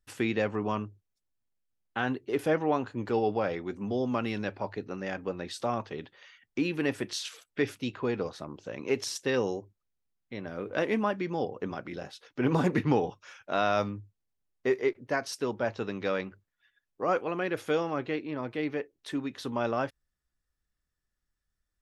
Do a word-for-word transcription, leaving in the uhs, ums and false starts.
feed everyone. And if everyone can go away with more money in their pocket than they had when they started, even if it's fifty quid or something, it's still, you know, it might be more, it might be less, but it might be more. Um, it, it that's still better than going, right, well, I made a film, I gave, you know, I gave it two weeks of my life.